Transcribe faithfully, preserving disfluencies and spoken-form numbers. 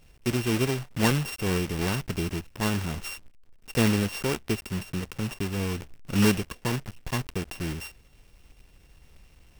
It is a little one-story dilapidated farmhouse, standing a short distance from the country road amid a clump of poplar trees.